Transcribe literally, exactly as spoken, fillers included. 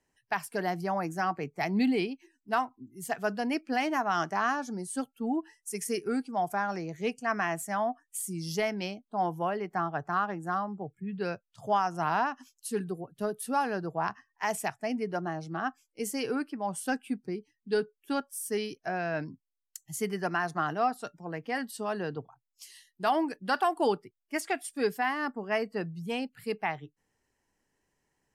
parce que l'avion, exemple, est annulé. Donc, ça va te donner plein d'avantages, mais surtout, c'est que c'est eux qui vont faire les réclamations si jamais ton vol est en retard, exemple, pour plus de trois heures. Tu, le droit, tu as le droit à certains dédommagements et c'est eux qui vont s'occuper de tous ces, euh, ces dédommagements-là pour lesquels tu as le droit. Donc, de ton côté, qu'est-ce que tu peux faire pour être bien préparé?